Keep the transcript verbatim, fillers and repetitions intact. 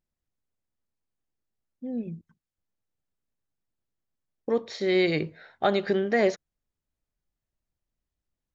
음, 그렇지. 아니, 근데